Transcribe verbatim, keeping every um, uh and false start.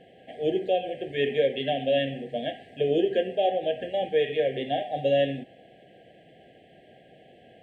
ஒரு கால் மட்டும் போயிருக்கு அப்படின்னா ஐம்பதாயிரம் கொடுப்பாங்க. இல்லை ஒரு கண் பார்வை மட்டும்தான் போயிருக்கு அப்படின்னா ஐம்பதாயிரம்